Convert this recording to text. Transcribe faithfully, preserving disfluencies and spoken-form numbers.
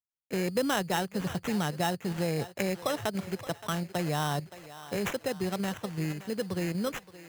במעגל כזה, חצי מעגל כזה, כל אחד מחזיק את הפריים ביד, שותה בירה מהחבית, מדברים,